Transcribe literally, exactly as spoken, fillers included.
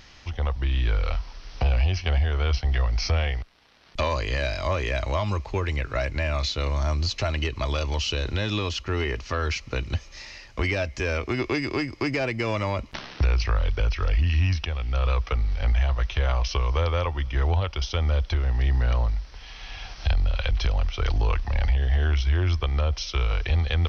He's going to be, uh, you know, he's going to hear this and go insane. Oh, yeah. Oh, yeah. Well, I'm recording it right now, so I'm just trying to get my level set. And it's a little screwy at first, but we got uh, we, we, we, we got it going on. That's right. That's right. He, he's going to nut up and, and have a cow, so that, that'll be good. We'll have to send that to him, email, and and, uh, and tell him, say, look, man, here here's here's the nuts uh, in, in the